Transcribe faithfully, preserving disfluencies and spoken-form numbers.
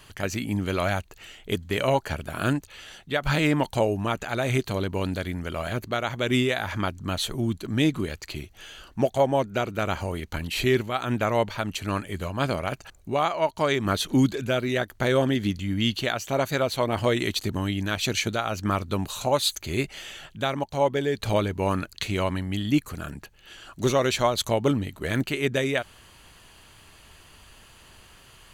مرکز این ولایت ادعا کردند، جبهه مقاومت علیه طالبان در این ولایت به رهبری احمد مسعود می گوید که مقامات در دره‌های پنجشیر و اندراب همچنان ادامه دارد و آقای مسعود در یک پیام ویدیویی که از طرف رسانه‌های اجتماعی نشر شده از مردم خواست که در مقابل طالبان قیام ملی کنند. گزارش‌ها از کابل می‌گویند که ایده